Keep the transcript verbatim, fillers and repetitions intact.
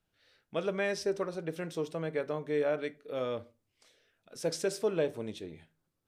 मतलब मैं इससे थोड़ा सा डिफरेंट सोचता हूँ, मैं कहता हूँ कि यार एक सक्सेसफुल लाइफ होनी चाहिए।